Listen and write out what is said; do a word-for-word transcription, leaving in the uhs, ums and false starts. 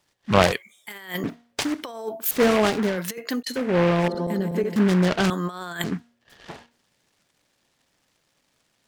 Right. And people feel like they're a victim to the world and a victim in their own mind.